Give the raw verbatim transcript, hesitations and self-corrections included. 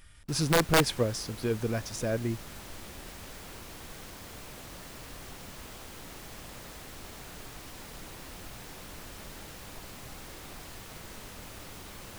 This is no place for us, observed the latter sadly.